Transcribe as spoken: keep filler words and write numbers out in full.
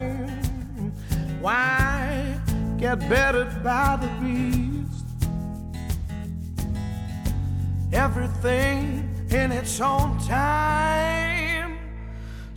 Why get bettered by the beast? Everything in its own time.